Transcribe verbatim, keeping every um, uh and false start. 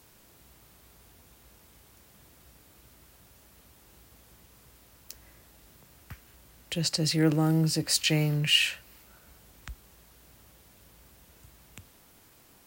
Just as your lungs exchange